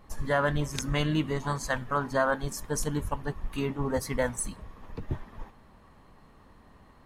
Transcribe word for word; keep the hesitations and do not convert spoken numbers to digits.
Javanese is mainly based on Central Javanese, especially from the Kedu Residency.